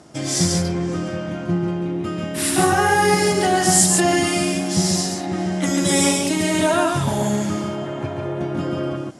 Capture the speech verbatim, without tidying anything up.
Find a space and make it a home.